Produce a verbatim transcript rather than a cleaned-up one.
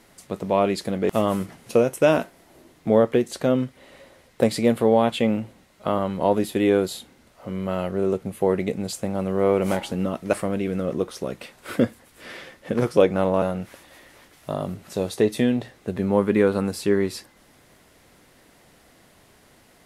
what the body's going to be. Um, so that's that. More updates to come. Thanks again for watching um, all these videos. I'm uh, really looking forward to getting this thing on the road. I'm actually not that from it, even though it looks like it looks like not a lot on. Um, so stay tuned. There'll be more videos on this series.